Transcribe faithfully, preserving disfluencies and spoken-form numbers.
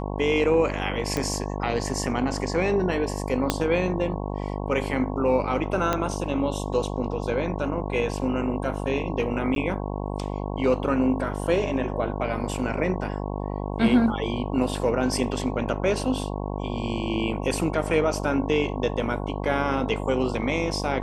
pero a veces, a veces semanas que se venden, hay veces que no se venden. Por ejemplo, ahorita nada más tenemos dos puntos de venta, ¿no? Que es uno en un café de una amiga y otro en un café en el cual pagamos una renta. Uh-huh. Eh, ahí nos cobran ciento cincuenta pesos y es un café bastante de temática de juegos de mesa,